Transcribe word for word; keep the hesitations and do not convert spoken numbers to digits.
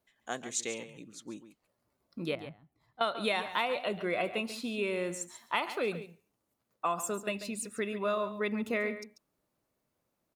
understand he was weak. Yeah. Oh, yeah, I agree. I think she is. I actually also think she's a pretty well written character.